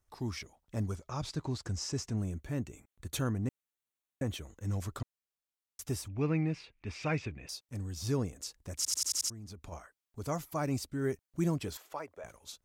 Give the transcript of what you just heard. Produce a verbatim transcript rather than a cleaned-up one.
crucial. And with obstacles consistently impending, determination and overcome. It's this willingness, decisiveness, and resilience that sets us apart. With our fighting spirit, we don't just fight battles,